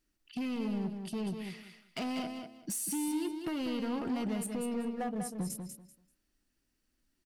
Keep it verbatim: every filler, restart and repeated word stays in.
Ok, ok. Eh, sí, pero la idea es que la respuesta